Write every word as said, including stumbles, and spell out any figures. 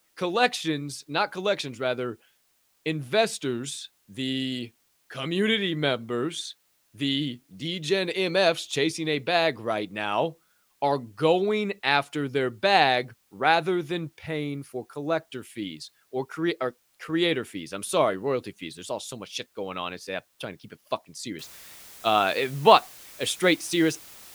collections, not collections, rather, investors, the community members, the D-Gen M Fs chasing a bag right now are going after their bag rather than paying for collector fees or, crea- or creator fees. I'm sorry, royalty fees. There's all so much shit going on. It's, I'm trying to keep it fucking serious. Uh, but a straight serious